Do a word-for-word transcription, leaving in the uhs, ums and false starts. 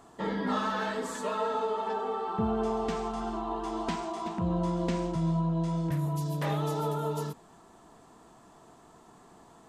My soul.